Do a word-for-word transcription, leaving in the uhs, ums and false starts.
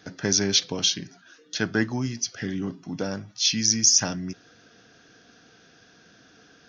پزشک باشید که بگویید پریود بودن چیزی سمی